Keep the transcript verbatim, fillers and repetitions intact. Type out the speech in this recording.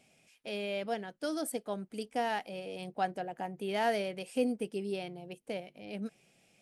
Eh, bueno, todo se complica, eh, en cuanto a la cantidad de de gente que viene, ¿viste? Es